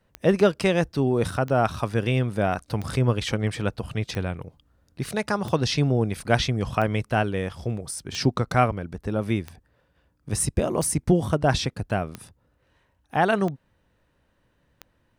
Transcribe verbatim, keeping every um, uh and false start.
אדגר קרת הוא אחד החברים והתומכים הראשונים של התוכנית שלנו. לפני כמה חודשים הוא נפגש עם יוחאי מיטל לחומוס בשוק הכרמל בתל אביב, וסיפר לו סיפור חדש שכתב. היה לנו